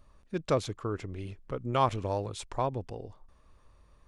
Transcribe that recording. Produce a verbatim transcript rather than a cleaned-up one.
It does occur to me, but not at all as probable.